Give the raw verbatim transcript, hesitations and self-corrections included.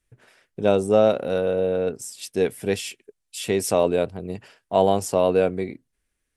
Biraz daha e, işte fresh şey sağlayan, hani alan sağlayan bir